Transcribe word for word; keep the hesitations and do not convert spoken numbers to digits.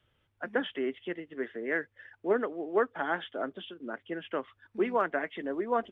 At this stage, Katie, to be fair, we're not, we're past interested in that kind of stuff. Mm. We want action now. We want